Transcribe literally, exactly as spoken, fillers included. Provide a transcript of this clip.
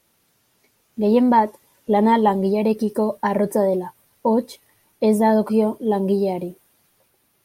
Gehienbat, lana langilearekiko arrotza dela, hots, ez dagokio langileari.